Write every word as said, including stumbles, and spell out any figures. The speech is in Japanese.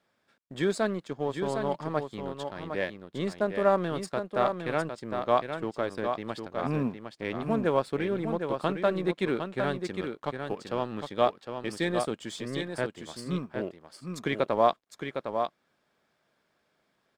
じゅうさんにち放送のハマキーの誓いでインスタントラーメンを使ったケランチムが紹介されていましたが、うんえー、日本ではそれよりもっと簡単にできるケランチムかっこ茶碗蒸しが エスエヌエス を中心に流行っています。作り方は作り方は